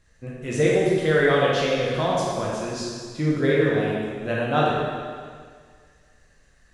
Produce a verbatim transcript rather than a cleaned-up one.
is able to carry on a chain of consequences to a greater length than another.